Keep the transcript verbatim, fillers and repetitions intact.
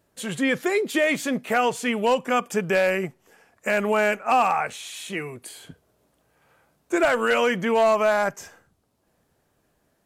Do you think Jason Kelce woke up today and went, ah, shoot, did I really do all that?